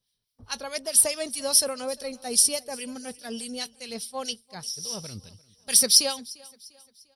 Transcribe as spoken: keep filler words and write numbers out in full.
A través del seis dos dos, cero nueve tres siete abrimos nuestras líneas telefónicas. ¿Qué tú vas a preguntar? Percepción.